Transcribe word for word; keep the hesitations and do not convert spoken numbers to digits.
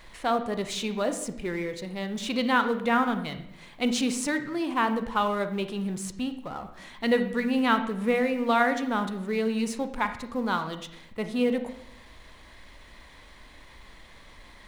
felt that if she was superior to him, she did not look down on him, and she certainly had the power of making him speak well, and of bringing out the very large amount of real useful practical knowledge that he had acquired.